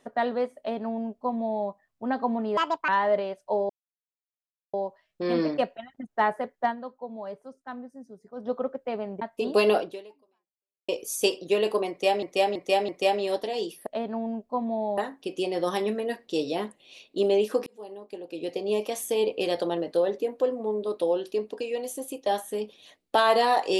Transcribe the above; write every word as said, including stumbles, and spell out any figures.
tal vez en un como una comunidad de padres o, o mm. gente que apenas está aceptando como esos cambios en sus hijos, yo creo que te vendría a ti. Sí, bueno, yo le comenté, sí, yo le comenté a mi, a mi, a mi, a mi otra hija, en un como que tiene dos años menos que ella, y me dijo que bueno, que lo que yo tenía que hacer era tomarme todo el tiempo del mundo, todo el tiempo que yo necesitase para eh,